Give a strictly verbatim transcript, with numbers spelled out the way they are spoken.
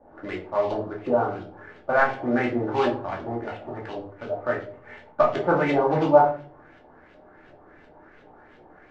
leasehold with German. But actually, maybe in hindsight, maybe I should have gone for the French. But because, you know, we were